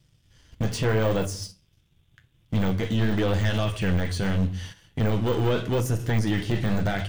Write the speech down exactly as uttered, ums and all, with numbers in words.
material that's, you know, you're gonna be able to hand off to your mixer, and you know, what what what's the things that you're keeping in the back